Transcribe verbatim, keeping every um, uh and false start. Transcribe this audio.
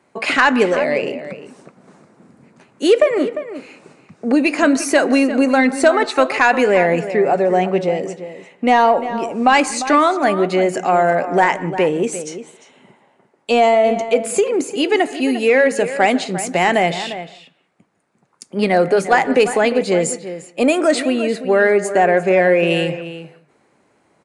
vocabulary. Even, Even we become so, we, we learn so much vocabulary through other languages. Now, my strong languages are Latin-based, and it seems even a few years of French and Spanish, you know, those Latin-based languages, in English we use words that are very